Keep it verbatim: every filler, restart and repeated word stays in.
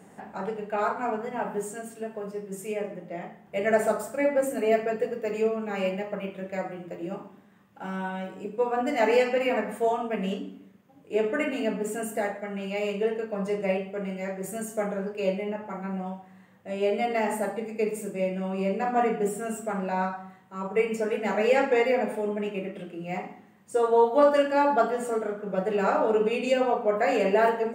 அதுக்கு காரணம் வந்து நான் பிஸ்னஸில் கொஞ்சம் பிஸியாக இருந்துட்டேன். என்னோடய சப்ஸ்கிரைபர்ஸ் நிறைய பேர்த்துக்கு தெரியும் நான் என்ன பண்ணிகிட்ருக்கேன் அப்படின்னு தெரியும். இப்போ வந்து நிறைய பேர் எனக்கு ஃபோன் பண்ணி எப்படி நீங்கள் பிஸ்னஸ் ஸ்டார்ட் பண்ணீங்க, எங்களுக்கு கொஞ்சம் கைட் பண்ணுங்கள், பிஸ்னஸ் பண்ணுறதுக்கு என்னென்ன பண்ணணும், என்னென்ன சர்டிஃபிகேட்ஸ் வேணும், என்ன மாதிரி பிஸ்னஸ் பண்ணலாம் அப்படின்னு சொல்லி நிறையா பேர் எனக்கு ஃபோன் பண்ணி கேட்டுட்ருக்கீங்க. ஸோ ஒவ்வொருத்தருக்கா பதில் சொல்கிறதுக்கு பதிலாக ஒரு வீடியோவை போட்டால் எல்லாருக்குமே